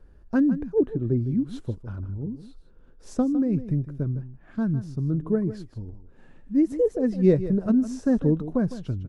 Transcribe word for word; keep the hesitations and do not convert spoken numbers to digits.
Undoubtedly useful animals. Some may think them handsome and graceful. This is as yet an unsettled question.